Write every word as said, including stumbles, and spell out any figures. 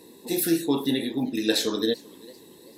¿Qué frijol tiene que cumplir las órdenes?